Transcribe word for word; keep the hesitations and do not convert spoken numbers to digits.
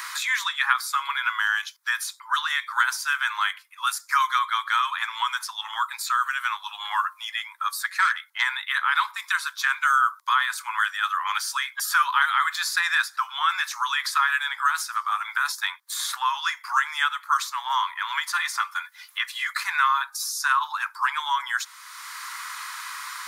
Usually you have someone in a marriage that's really aggressive and like, let's go, go, go, go, and one that's a little more conservative and a little more needing of security. And it, I don't think there's a gender bias one way or the other, honestly. So I, I would just say this, the one that's really excited and aggressive about investing, slowly bring the other person along. And let me tell you something, if you cannot sell and bring along your